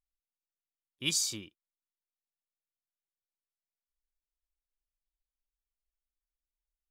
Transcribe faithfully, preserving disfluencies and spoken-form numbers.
医師、